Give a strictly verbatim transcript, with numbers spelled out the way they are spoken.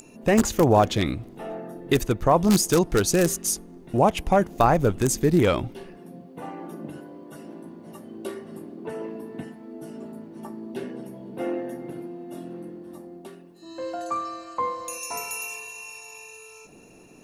Thanks for watching. If the problem still persists, watch part five of this video.